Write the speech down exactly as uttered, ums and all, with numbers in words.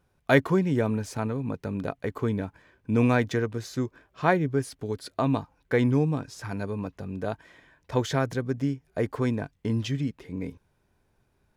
ꯑꯩꯈꯣꯏꯅ ꯌꯥꯝꯅ ꯁꯥꯟꯅꯕ ꯃꯇꯝꯗ ꯑꯩꯈꯣꯏꯅ ꯅꯨꯡꯉꯥꯏꯖꯔꯕꯁꯨ ꯍꯥꯏꯔꯤꯕ ꯁ꯭ꯄꯣꯔꯠꯁ ꯑꯃ ꯀꯩꯅꯣꯝꯃ ꯁꯥꯟꯅꯕ ꯃꯇꯝꯗ ꯊꯧꯁꯥꯗ꯭ꯔꯕꯗꯤ ꯑꯩꯈꯣꯏꯅ ꯏꯟꯖꯨꯔꯤ ꯊꯦꯡꯅꯩ꯫